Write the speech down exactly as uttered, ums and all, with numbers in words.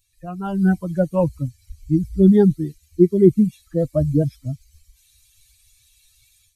профессиональная подготовка, инструменты и политическая поддержка.